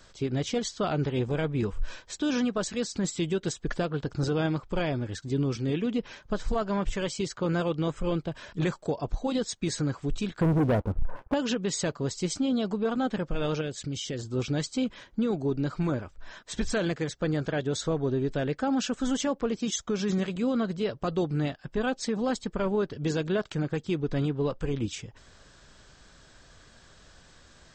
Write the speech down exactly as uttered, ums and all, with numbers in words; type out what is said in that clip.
начальства Андрей Воробьев. С той же непосредственностью идет и спектакль так называемых праймерис, где нужные люди под флагом Общероссийского народного фронта легко обходят списанных в утиль кандидатов. Также без всякого стеснения губернаторы продолжают смещать с должностей неугодных мэров. Специальный корреспондент «Радио Свобода» Виталий Камышев изучал политическую жизнь региона, где подобные операции власти проводят без оглядки на какие бы то ни было приличия.